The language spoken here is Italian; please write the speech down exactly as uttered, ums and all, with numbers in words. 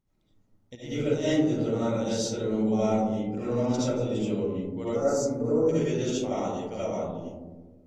È divertente tornare ad essere longobardi per una manciata di giorni, guardarsi in prove e vedere spade, cavalli.